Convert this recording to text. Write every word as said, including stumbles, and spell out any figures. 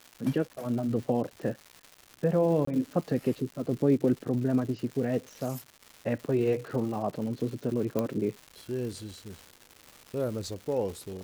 già stava andando forte, però il fatto è che c'è stato poi quel problema di sicurezza e poi è crollato, non so se te lo ricordi. Sì, sì, sì. Però è messo a posto.